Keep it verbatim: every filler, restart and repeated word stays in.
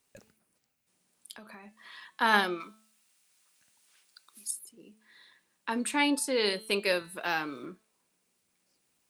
Okay. Um, let me see. I'm trying to think of um,